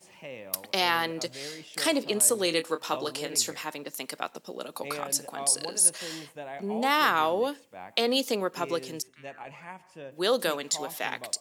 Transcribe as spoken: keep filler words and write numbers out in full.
and kind of insulated Republicans from having to think about the political and, consequences. Uh, now, anything Republicans will go into effect